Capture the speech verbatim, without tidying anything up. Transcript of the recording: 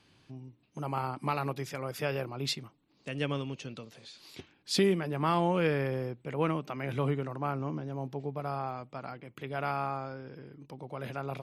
una ma- mala noticia, lo decía ayer, malísima. ¿Te han llamado mucho entonces? Sí, me han llamado, eh, pero bueno, también es lógico y normal, ¿no? Me han llamado un poco para, para que explicara eh, un poco cuáles eran las